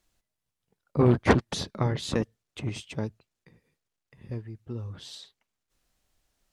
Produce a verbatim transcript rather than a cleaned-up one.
Our troops are set to strike heavy blows.